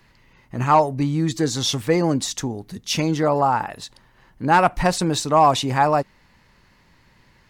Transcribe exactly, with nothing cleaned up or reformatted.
and how it will be used as a surveillance tool to change our lives. Not a pessimist at all, she highlights